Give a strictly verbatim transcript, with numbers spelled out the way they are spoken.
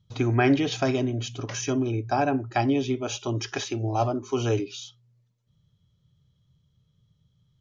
Els diumenges feien instrucció militar amb canyes i bastons que simulaven fusells.